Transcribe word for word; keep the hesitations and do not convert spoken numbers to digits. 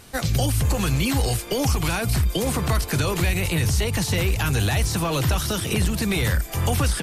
Of kom een nieuw of ongebruikt, onverpakt cadeau brengen in het C K C aan de Leidsewallen tachtig in Zoetermeer. Of het